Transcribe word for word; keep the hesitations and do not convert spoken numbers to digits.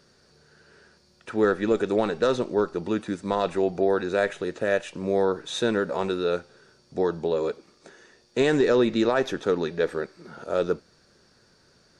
to where if you look at the one that doesn't work, the Bluetooth module board is actually attached more centered onto the board below it. And the L E D lights are totally different. Uh, the